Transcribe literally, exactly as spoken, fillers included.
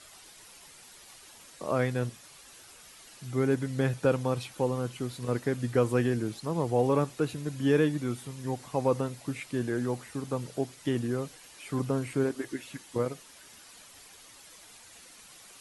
Aynen. Böyle bir mehter marşı falan açıyorsun, arkaya bir gaza geliyorsun, ama Valorant'ta şimdi bir yere gidiyorsun, yok havadan kuş geliyor, yok şuradan ok geliyor, şuradan şöyle bir ışık var.